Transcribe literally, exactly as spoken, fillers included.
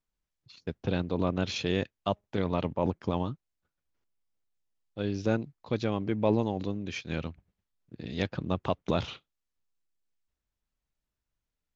İşte trend olan her şeye atlıyorlar balıklama. O yüzden kocaman bir balon olduğunu düşünüyorum. E, Yakında patlar.